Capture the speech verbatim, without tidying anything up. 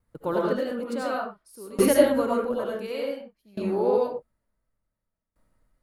குளத்துல குளிச்சா சொரிசல் வரும் போல இருக்கே. ஐயோ!